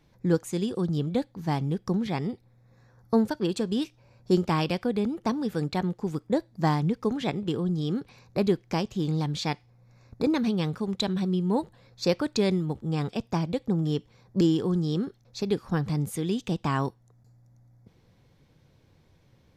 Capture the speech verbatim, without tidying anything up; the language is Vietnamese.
luật xử lý ô nhiễm đất và nước cống rãnh. Ông phát biểu cho biết, hiện tại đã có đến tám mươi phần trăm khu vực đất và nước cống rãnh bị ô nhiễm đã được cải thiện làm sạch. Đến năm hai không hai mốt, sẽ có trên một nghìn hectare đất nông nghiệp bị ô nhiễm sẽ được hoàn thành xử lý cải tạo.